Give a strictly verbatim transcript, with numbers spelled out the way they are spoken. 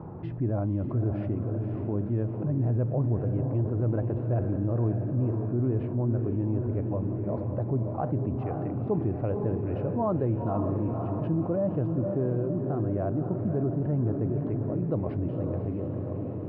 inspirálni a közösséget, hogy a legnehezebb az volt egyébként az embereket felhívni arról, hogy nézd körül, és mondd meg, hogy milyen értékek vannak. Azt mondták, hogy hát itt nincs érték. A szomszéd felett települése van, de itt nálunk nincs. És amikor elkezdtük utána járni, akkor kiderült, hogy rengeteg érték van. Itt Damason is rengeteg érték van.